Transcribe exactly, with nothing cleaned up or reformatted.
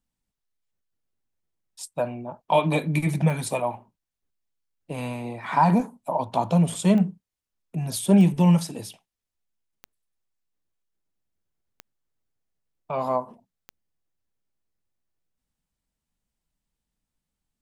استنى، اه ج- جه في دماغي سؤال اهو. إيه حاجه لو قطعتها نصين النصين يفضلوا نفس الاسم؟ اه.